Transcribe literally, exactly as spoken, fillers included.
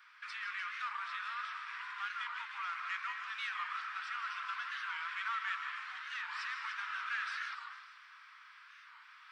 Señoría, dos regidors, Partit Popular, que no obtenia representació a l'Ajuntament de Gerona. Finalment, obté cent vuitanta-tres